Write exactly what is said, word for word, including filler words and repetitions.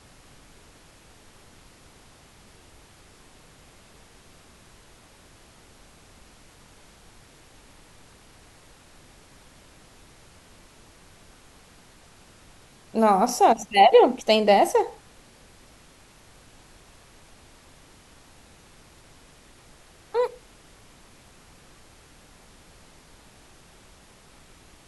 Nossa, sério? Que tem dessa?